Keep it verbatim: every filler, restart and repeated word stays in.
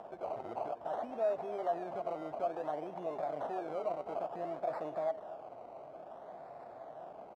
Así lo define el anuncio promotor de Madrid, mientras recibe el oro, votación presentada